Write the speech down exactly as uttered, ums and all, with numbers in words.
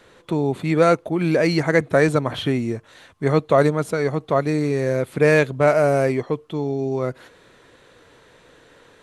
بيحطوا فيه بقى كل اي حاجه انت عايزها محشيه. بيحطوا عليه مثلا، يحطوا عليه فراخ بقى، يحطوا